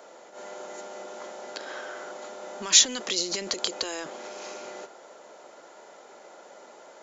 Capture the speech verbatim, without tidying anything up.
машина президента китая